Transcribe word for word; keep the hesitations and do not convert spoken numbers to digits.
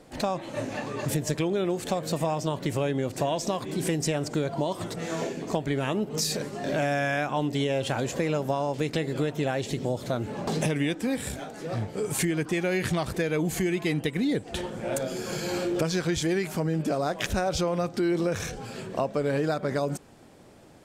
Ich finde es einen gelungenen Auftakt zur Fasnacht. Ich freue mich auf die Fasnacht. Ich finde, sie haben es gut gemacht. Kompliment äh, an die Schauspieler, die wirklich eine gute Leistung gebracht haben. Herr Wüthrich, fühlt ihr euch nach dieser Aufführung integriert? Das ist ein bisschen schwierig von meinem Dialekt her schon natürlich, aber ich lebe ganz